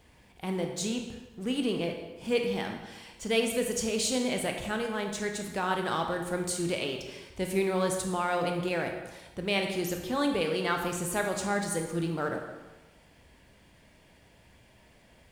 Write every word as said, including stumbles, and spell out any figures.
and the Jeep leading it hit him. Today's visitation is at County Line Church of God in Auburn from two to eight. The funeral is tomorrow in Garrett. The man accused of killing Bailey now faces several charges, including murder.